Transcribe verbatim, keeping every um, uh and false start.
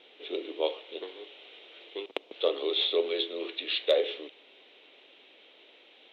schon gemacht. Ja. Und dann hast du, sagen wir, noch die steifen